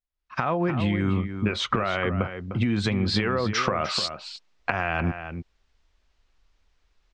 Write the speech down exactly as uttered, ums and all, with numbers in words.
How would, How you, would you describe, describe using zero, zero trust, trust and